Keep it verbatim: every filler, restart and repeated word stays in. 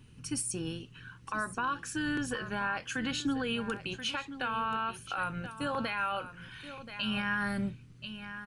to see are boxes that traditionally would be checked off, um, filled out, and